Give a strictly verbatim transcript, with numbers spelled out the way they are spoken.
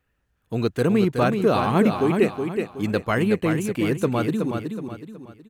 உங்க திறமையை பார்த்து ஆடி போயிட்டேன். இந்த பழைய டைல்ஸ்க்கு ஏத்த மாதிரி